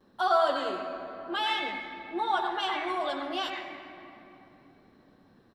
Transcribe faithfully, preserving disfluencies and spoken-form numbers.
เออดิแม่งโง่ทั้งแม่ทั้งลูกเลยมึงเนี่ย